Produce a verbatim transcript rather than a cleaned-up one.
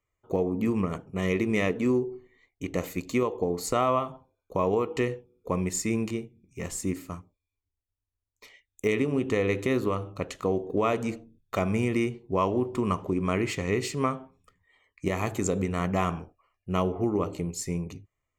kwa ujumla na elimu ya juu itafikiwa kwa usawa kwa wote kwa misingi ya sifa. Elimu itaelekezwa katika ukuaji kamili wa utu na kuimarisha heshima ya haki za binadamu na uhuru wa kimsingi.